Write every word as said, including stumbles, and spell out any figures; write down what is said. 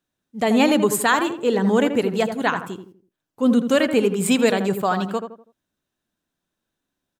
Daniele Bossari e l'amore per i via Turati, conduttore televisivo e radiofonico,